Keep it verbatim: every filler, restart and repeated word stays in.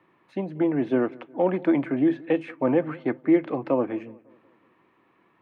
since been reserved only to introduce Edge whenever he appeared on television.